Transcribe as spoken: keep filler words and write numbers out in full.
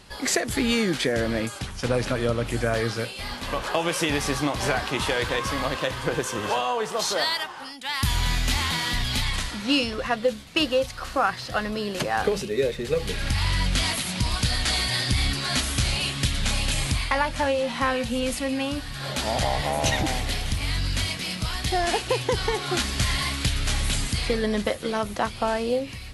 Except for you, Jeremy. Today's not your lucky day, is it? Well, obviously, this is not exactly showcasing my capabilities. Whoa, he's lost it. You have the biggest crush on Amelia. Of course I do, yeah, she's lovely. I like how he, how he is with me. Feeling a bit loved up, are you?